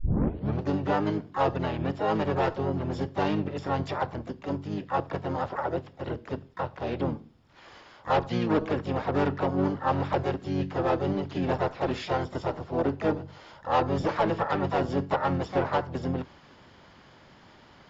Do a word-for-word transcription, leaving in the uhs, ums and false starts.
ምትንጋምን ኣብ ናይ መጻ መደባቱ ንምዝታይን ብዕስራን ሸውዓተ ጥቅምቲ ኣብ ከተማ ኣፍዓበት ርክብ ኣካይዱ ኣብቲ ወከልቲ ማሕበር ከምኡን ኣብ ማሕደርቲ ከባብን ክኢላታት ሕርሻን ዝተሳተፉ ርክብ ኣብ ዝሓለፈ ዓመታት ዝተዓመሰ ስራሓት ብዝምል